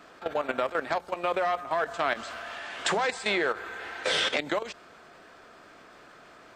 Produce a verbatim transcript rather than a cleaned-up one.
one another and help one another out in hard times. Twice a year in Goshen.